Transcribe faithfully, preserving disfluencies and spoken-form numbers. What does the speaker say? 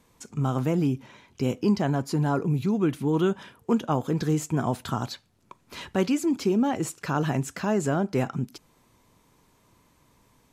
Marvelli, der international umjubelt wurde und auch in Dresden auftrat. Bei diesem Thema ist Karl-Heinz Kaiser, der am